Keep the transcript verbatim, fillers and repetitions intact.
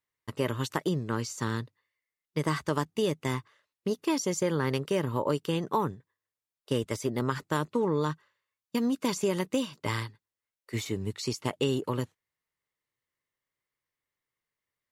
kerhosta innoissaan. Ne tahtovat tietää, mikä se sellainen kerho oikein on, keitä sinne mahtaa tulla ja mitä siellä tehdään. Kysymyksistä ei ole